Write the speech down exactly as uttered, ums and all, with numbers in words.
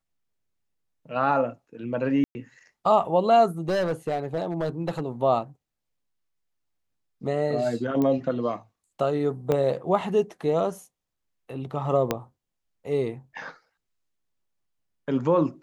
غلط، المريخ. آه والله قصدي ده، بس يعني فاهم هما الاتنين دخلوا في بعض. طيب ماشي. يلا انت اللي بعد. طيب آه، وحدة قياس الكهرباء ايه؟ الفولت.